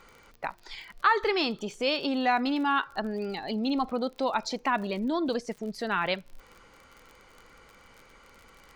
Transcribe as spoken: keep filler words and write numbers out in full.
Altrimenti, se il, minima, um, il minimo prodotto accettabile non dovesse funzionare,